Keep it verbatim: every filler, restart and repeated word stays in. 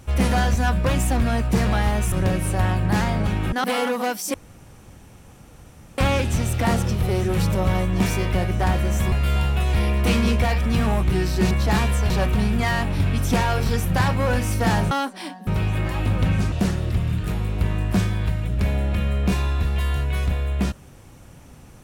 Ты должна быть со мной, ты моя рациональная. Но верю во все эти сказки, верю, что они все когда-то случатся. Ты никак не убежишь от меня, ведь я уже с тобой связан.